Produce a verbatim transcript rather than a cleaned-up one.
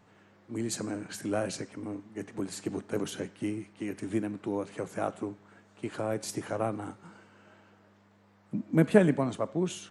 Μίλησαμε στη Λάρισα και με, για την πολιτιστική πρωτεύουσα εκεί και για τη δύναμη του αρχαίου θεάτρου και είχα έτσι τη χαρά να... Με πιάνει λοιπόν ένας παππούς